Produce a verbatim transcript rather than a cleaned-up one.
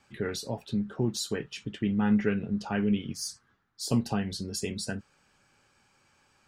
speakers often code switch between Mandarin and Taiwanese, sometimes in the same sentence.